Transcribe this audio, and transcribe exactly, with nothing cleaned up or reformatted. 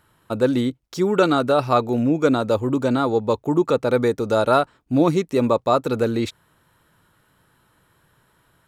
ದಲ್ಲಿ ಕಿವುಡನಾದ ಹಾಗೂ ಮೂಗನಾದ ಹುಡುಗನ ಒಬ್ಬ ಕುಡುಕ ತರಬೇತುದಾರ ಮೋಹಿತ್ ಎಂಬ ಪಾತ್ರದಲ್ಲಿ